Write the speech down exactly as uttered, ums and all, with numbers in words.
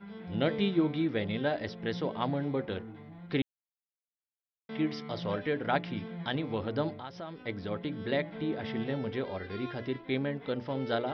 नटी योगी vanilla espresso almond butter, kids assorted राखी आनी Vahdam Assam exotic black tea आशिल्ले म्हजे ऑर्डरी खातीर पेमेंट कन्फर्म जाला?